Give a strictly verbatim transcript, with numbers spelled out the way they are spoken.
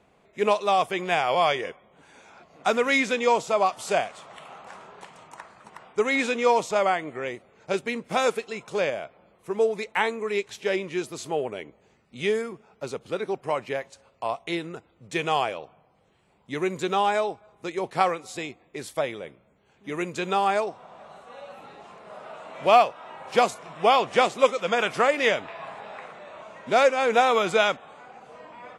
You're not laughing now, are you? And the reason you're so upset, the reason you're so angry, has been perfectly clear from all the angry exchanges this morning. You, as a political project, are in denial. You're in denial that your currency is failing. You're in denial. Well, just well, just look at the Mediterranean. No, no, no. As a